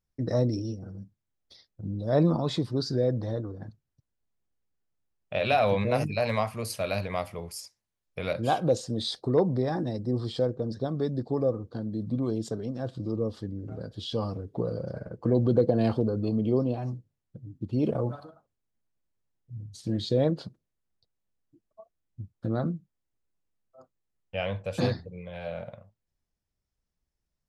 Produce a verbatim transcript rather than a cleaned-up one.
اديها لي ايه يعني؟ العيال معهوش فلوس اللي هي اديها له يعني. آه، لا انت هو من ناحيه فاهم؟ الاهلي معاه فلوس فالاهلي معاه فلوس، لا متقلقش. بس مش كلوب يعني هيديله في الشهر كام؟ كان بيدي كولر كان بيديله ايه سبعين ألف دولار في ال- في الشهر. كو- كلوب ده كان هياخد قد ايه؟ مليون يعني. كتير أوي. بس مش هينفع. تمام. يعني انت شايف ان